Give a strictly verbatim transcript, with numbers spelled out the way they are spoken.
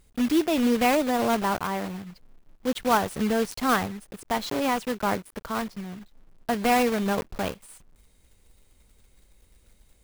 Indeed, they knew very little about Ireland, which was, in those times, especially as regards the continent, a very remote place.